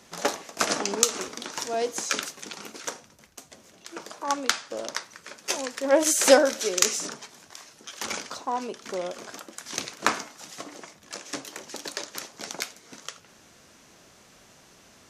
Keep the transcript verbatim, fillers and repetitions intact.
movie. What? Comic book. Oh, there's a circus. Comic book.